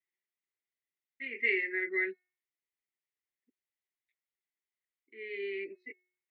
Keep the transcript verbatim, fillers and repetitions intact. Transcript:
Sí, sí, tal cual. Y sí,